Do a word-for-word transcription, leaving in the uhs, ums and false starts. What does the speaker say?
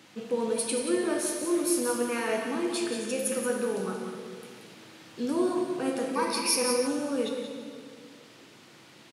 и полностью вырос, он усыновляет мальчика из детского дома. Но этот мальчик все равно